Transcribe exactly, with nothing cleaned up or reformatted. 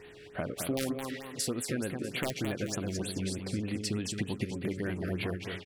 private forum. So it's kind of the traction that that's something we're seeing in the community too, is people getting bigger and larger